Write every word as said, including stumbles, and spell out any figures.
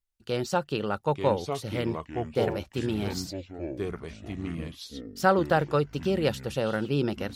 Oikein sakilla kokoukseen, tervehti mies. Tervehti mies. Salu tarkoitti kirjastoseuran viimekertaista